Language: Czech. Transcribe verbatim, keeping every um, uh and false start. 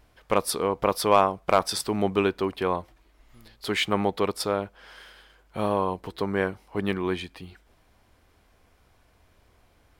prac- pracová práce s tou mobilitou těla, což na motorce uh, potom je hodně důležitý.